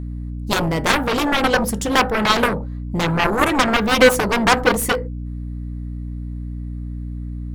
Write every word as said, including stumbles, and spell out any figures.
என்னதான் வெளிமாநிலம் சுற்றுலா போனாலும் நம்ம ஊரு நம்ம வீடு சுகம்தான் பெருசு.